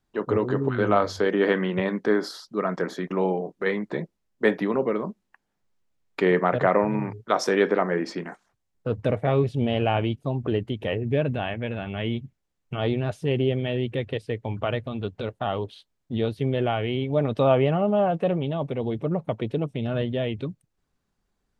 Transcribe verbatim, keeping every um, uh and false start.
Yo creo que fue de Oh, las series eminentes durante el siglo veinte, veintiuno, perdón, que Doctor marcaron House. las series de la medicina. Doctor House me la vi completica, es verdad, es verdad, no hay, no hay una serie médica que se compare con Doctor House. Yo sí me la vi, bueno, todavía no me la he terminado, pero voy por los capítulos finales ya, ¿y tú?